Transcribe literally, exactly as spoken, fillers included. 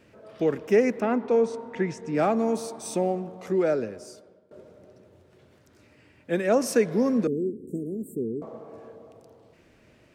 ¿Por qué tantos cristianos son crueles? En el segundo Corintios,